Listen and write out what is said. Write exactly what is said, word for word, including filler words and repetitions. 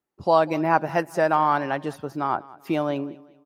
plug and have a headset on, and I just was not feeling